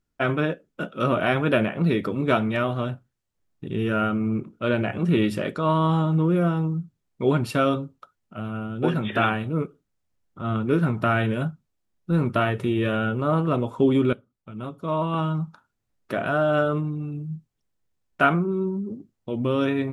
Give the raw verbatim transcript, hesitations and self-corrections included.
An với ở Hội An với Đà Nẵng thì cũng gần nhau thôi. Thì um, ở Đà Nẵng thì sẽ có núi uh, Ngũ Hành Sơn, uh, núi Ủa Thần vậy hả? Tài, núi, uh, núi Thần Tài nữa. Núi Thần Tài thì uh, nó là một khu du lịch và nó có cả um, tắm hồ bơi,